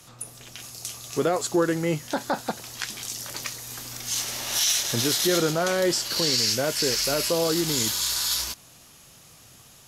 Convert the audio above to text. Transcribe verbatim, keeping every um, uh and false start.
without squirting me. And just give it a nice cleaning. That's it. That's all you need.